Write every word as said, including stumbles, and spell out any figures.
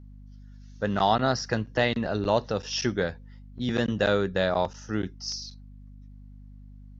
Bananas contain a lot of sugar, even though they are fruits.